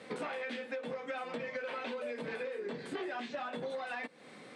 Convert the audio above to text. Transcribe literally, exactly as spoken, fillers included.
Science is the program, bigger than my money today. See a shot boy like